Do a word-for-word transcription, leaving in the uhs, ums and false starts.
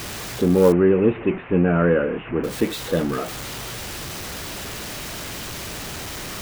to more realistic scenarios with a fixed camera.